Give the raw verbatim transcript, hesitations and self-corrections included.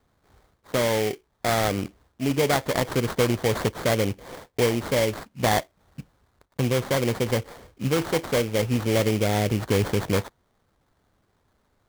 So um, we go back to Exodus thirty-four, six, seven, where he says that, in verse seven, it says that, verse six says that he's a loving God, he's gracious,